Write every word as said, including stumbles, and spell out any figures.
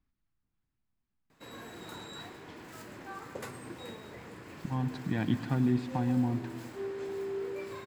Mantıklı yani, İtalya, İspanya mantıklı.